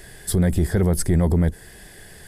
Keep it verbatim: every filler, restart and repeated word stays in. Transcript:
su neki hrvatski nogomet